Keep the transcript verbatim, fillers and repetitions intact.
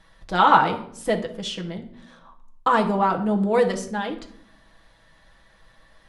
"Die?" said the fisherman. "I go out no more this night."